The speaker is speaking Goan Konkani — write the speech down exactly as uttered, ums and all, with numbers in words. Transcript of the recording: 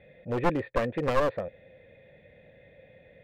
म्हज्या लिस्टांची नांवां सांग